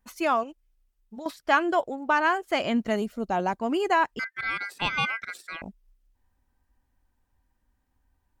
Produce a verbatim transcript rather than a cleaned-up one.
buscando un balance entre disfrutar la comida y